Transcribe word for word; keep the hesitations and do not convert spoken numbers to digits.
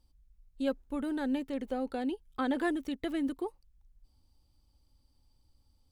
ఎప్పుడూ నన్నే తిడతావు కానీ అనఘను తిట్టవెందుకు?